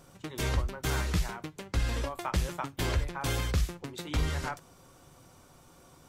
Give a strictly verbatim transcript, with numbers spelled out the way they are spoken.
คิดถึงทุกคนมากๆเลยครับก็ฝากเนื้อฝากตัวด้วยครับผมชิงนะครับ